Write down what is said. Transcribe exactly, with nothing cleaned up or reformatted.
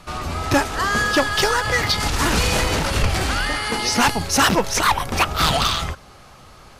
That, yo, kill that bitch! Slap him, slap him, slap him!